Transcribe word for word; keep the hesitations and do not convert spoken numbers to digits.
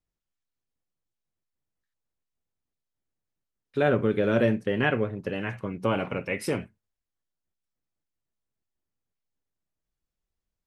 Claro, porque a la hora de entrenar, vos entrenás con toda la protección.